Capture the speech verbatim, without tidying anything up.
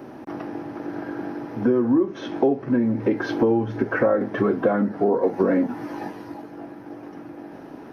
The roof's opening exposed the crowd to a downpour of rain.